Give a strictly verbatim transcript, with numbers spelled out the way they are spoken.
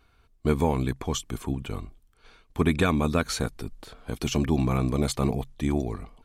med vanlig postbefordran, på det gammaldags sättet eftersom domaren var nästan åttio år